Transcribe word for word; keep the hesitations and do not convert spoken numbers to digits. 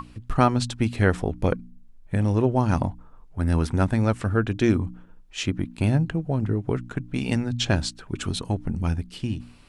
I promised to be careful, but in a little while, when there was nothing left for her to do, she began to wonder what could be in the chest which was opened by the key.